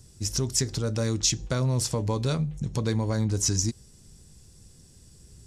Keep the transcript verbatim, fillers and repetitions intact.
Instrukcje, które dają Ci pełną swobodę w podejmowaniu decyzji.